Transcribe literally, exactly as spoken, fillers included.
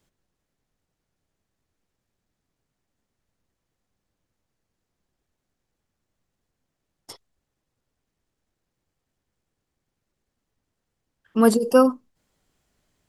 मुझे तो